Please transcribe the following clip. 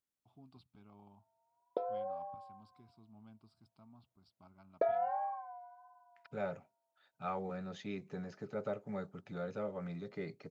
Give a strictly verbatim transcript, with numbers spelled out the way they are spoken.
juntos, pero bueno, pasemos que esos momentos que estamos pues valgan la pena. Claro. Ah, bueno, sí, tenés que tratar como de cultivar esa familia que, que